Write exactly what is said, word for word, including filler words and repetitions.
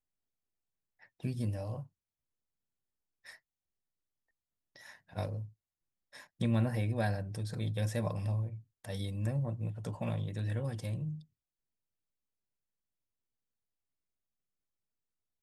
chứ gì nữa. Ừ. Nhưng mà nói thiệt các bạn là tôi sẽ chân sẽ bận thôi, tại vì nếu mà tôi không làm gì tôi sẽ rất là chán.